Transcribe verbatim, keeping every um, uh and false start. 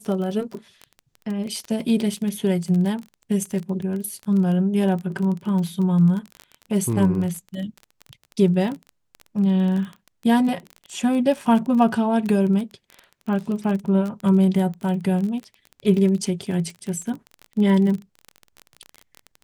hastaların e, işte iyileşme sürecinde destek oluyoruz. Onların yara bakımı, pansumanı, Hmm. beslenmesi gibi. Ee, yani şöyle farklı vakalar görmek, farklı farklı ameliyatlar görmek ilgimi çekiyor açıkçası. Yani